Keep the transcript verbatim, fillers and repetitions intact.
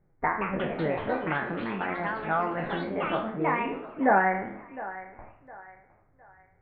Dankeschön. Machen meine Traumischen Nein. Nein. Nein.